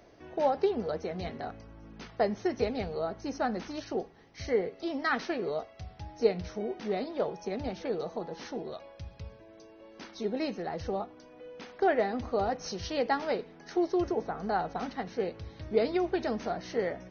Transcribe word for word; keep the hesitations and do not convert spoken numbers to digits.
或定额减免的。本次减免额计算的基数是应纳税额减除原有减免税额后的数额。举个例子来说，个人和企事业单位出租住房的房产税原优惠政策是